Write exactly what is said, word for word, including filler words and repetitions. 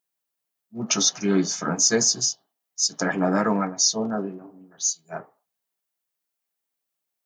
Muchos criollos franceses se trasladaron a la zona de la universidad.